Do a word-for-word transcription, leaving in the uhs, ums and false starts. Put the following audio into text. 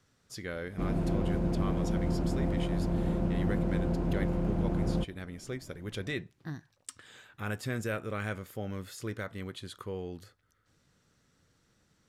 ago, and I told you at the time I was having some sleep issues, you know, you recommended going to the Bullcock Institute and having a sleep study, which I did. Mm. And it turns out that I have a form of sleep apnea which is called